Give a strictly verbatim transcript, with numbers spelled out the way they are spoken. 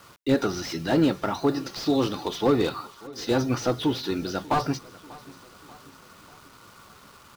Это заседание проходит в сложных условиях, связанных с отсутствием безопасности